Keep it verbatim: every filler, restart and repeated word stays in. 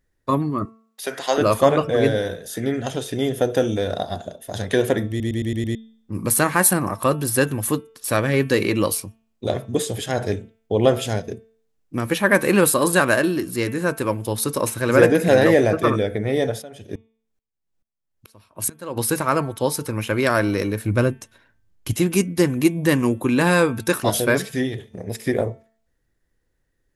طبعا. بس انت حاطط الارقام فرق ضخمه جدا. آه، سنين، عشر سنين، فانت ال- فعشان كده فرق كبير بي بي بي بي بي. بس انا حاسس ان العقارات بالذات المفروض سعرها يبدا يقل اصلا. لا بص، مفيش حاجه هتقل، والله مفيش حاجه هتقل. ما فيش حاجه هتقل، بس قصدي على الاقل زيادتها تبقى متوسطه. اصل خلي بالك زيادتها لو هي اللي بصيت هتقل، على، لكن هي نفسها مش هتقل. صح، اصل انت لو بصيت على متوسط المشاريع اللي اللي في البلد كتير جدا جدا وكلها بتخلص، عشان ناس فاهم. كتير، ناس كتير قوي.